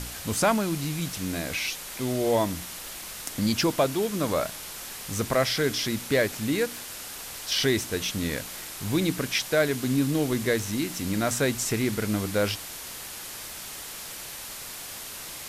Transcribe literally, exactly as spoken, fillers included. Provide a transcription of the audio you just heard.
Но самое удивительное, что ничего подобного за прошедшие пять лет, шесть точнее, вы не прочитали бы ни в «Новой газете», ни на сайте «Серебряного дождя».